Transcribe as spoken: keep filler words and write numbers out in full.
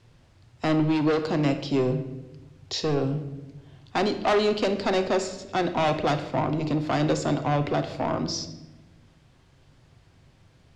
and we will connect you to, and, or you can connect us on all platforms. You can find us on all platforms.